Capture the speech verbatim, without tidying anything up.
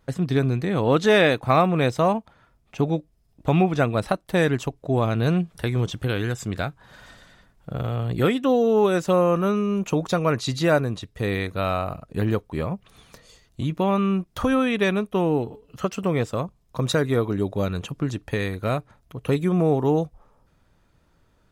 말씀드렸는데요. 어제 광화문에서 조국 법무부 장관 사퇴를 촉구하는 대규모 집회가 열렸습니다. 어, 여의도에서는 조국 장관을 지지하는 집회가 열렸고요. 이번 토요일에는 또 서초동에서 검찰개혁을 요구하는 촛불 집회가 또 대규모로